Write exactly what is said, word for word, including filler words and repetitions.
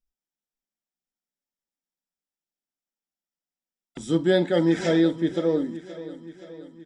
Зубенко Михаил Петрович.